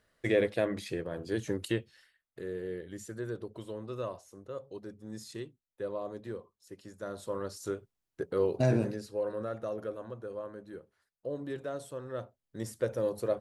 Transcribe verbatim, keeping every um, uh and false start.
gereken bir şey bence. Çünkü e, lisede de dokuz onda da aslında o dediğiniz şey devam ediyor. sekizden sonrası de- o Evet. dediğiniz hormonal dalgalanma devam ediyor. on birden sonra nispeten o